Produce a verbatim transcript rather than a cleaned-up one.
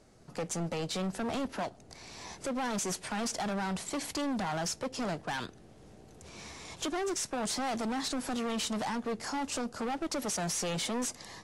markets in Beijing from April. The rice is priced at around fifteen dollars per kilogram. Japan's exporter, the National Federation of Agricultural Cooperative Associations,